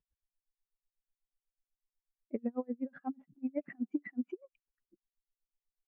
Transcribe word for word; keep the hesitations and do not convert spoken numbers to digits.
اللي هو زيرو خمس اتنينات خمسين خمسين.